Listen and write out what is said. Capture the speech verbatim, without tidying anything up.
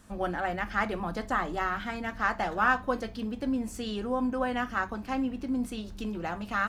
กังวลอะไรนะคะเดี๋ยวหมอจะจ่ายยาให้นะคะแต่ว่าควรจะกินวิตามินซีร่วมด้วยนะคะคนไข้มีวิตามินซีกินอยู่แล้วไหมคะ